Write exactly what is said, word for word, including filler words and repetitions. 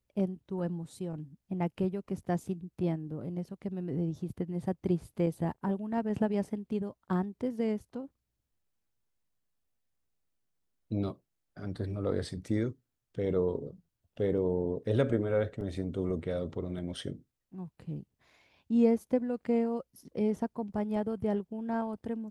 en tu emoción, en aquello que estás sintiendo, en eso que me, me dijiste, en esa tristeza. ¿Alguna vez la habías sentido antes de esto? No, antes no lo había sentido, pero, pero es la primera vez que me siento bloqueado por una emoción. Ok. ¿Y este bloqueo s- es acompañado de alguna otra emoción?